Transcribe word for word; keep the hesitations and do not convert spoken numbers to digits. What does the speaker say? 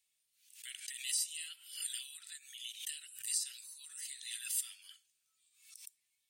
Pertenecía a la Orden Militar de San Jorge de Alfama.